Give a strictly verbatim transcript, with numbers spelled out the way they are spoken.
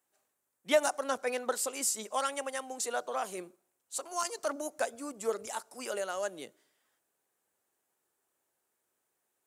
Dia nggak pernah pengen berselisih. Orangnya menyambung silaturahim. Semuanya terbuka, jujur, diakui oleh lawannya.